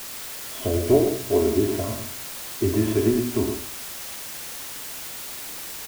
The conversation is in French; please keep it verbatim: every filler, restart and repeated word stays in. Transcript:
Son don pour le dessin est décelé tôt.